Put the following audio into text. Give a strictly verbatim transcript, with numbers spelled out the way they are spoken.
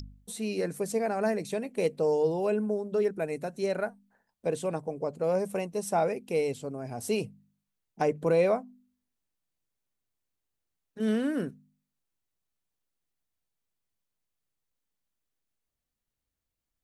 si él fuese ganado las elecciones, que todo el mundo y el planeta Tierra, personas con cuatro dedos de frente, sabe que eso no es así. Hay pruebas. Mm,